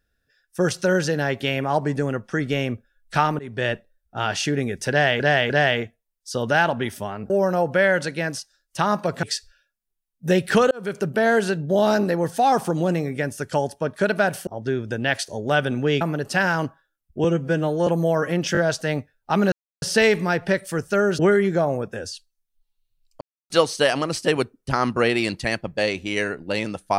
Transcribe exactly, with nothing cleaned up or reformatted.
First Thursday night game, I'll be doing a pregame comedy bit, uh, shooting it today, today, today. So that'll be fun. four and oh Bears against Tampa. They could have, if the Bears had won, they were far from winning against the Colts, but could have had, I'll do the next eleven weeks. Coming to town would have been a little more interesting. I'm going to save my pick for Thursday. Where are you going with this? Still stay. I'm going to stay with Tom Brady and Tampa Bay here, laying the five.